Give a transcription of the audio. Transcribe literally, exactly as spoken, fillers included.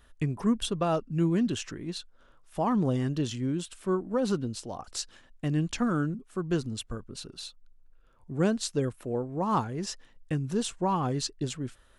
In groups about new industries, farmland is used for residence lots and in turn for business purposes. Rents therefore rise, and this rise is reflected